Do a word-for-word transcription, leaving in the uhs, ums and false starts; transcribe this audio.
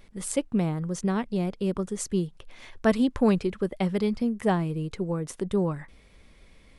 The sick man was not yet able to speak, but he pointed with evident anxiety towards the door.